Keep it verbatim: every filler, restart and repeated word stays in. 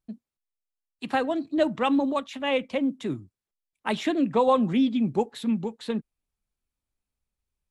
If I want to know Brahman, what should I attend to? I shouldn't go on reading books and books and